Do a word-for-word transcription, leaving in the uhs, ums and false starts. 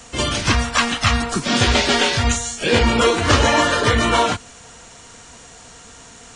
In the